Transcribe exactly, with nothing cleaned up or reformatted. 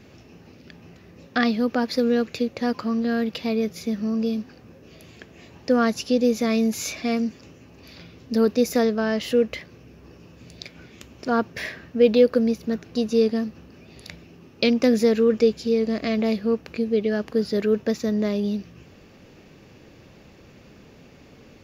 I hope आप सब लोग ठीक ठाक होंगे और खैरियत से होंगे। तो आज की डिज़ाइंस है धोती सलवार सूट, तो आप वीडियो को मिस मत कीजिएगा, एंड तक ज़रूर देखिएगा एंड आई होप कि वीडियो आपको ज़रूर पसंद आएगी।